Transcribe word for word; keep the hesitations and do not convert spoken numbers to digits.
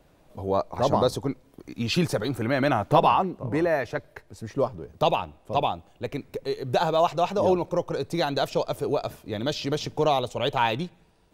هو عشان طبعًا. بس كل يشيل سبعين في المية منها طبعا, طبعًا بلا شك، بس مش لوحده يعني. طبعا فضل. طبعا لكن ابداها بقى واحده واحده. اول ما الكره تيجي عند قفشه وقف وقف يعني مشي مشي الكره على سرعتها عادي.